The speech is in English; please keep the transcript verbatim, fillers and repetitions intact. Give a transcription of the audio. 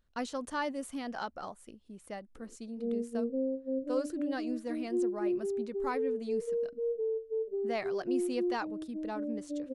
"I shall tie this hand up, Elsie," he said, proceeding to do so. "Those who do not use their hands aright must be deprived of the use of them. There, let me see if that will keep it out of mischief."